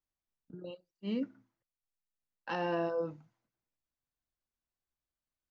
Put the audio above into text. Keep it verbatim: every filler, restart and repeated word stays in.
ماشي. آه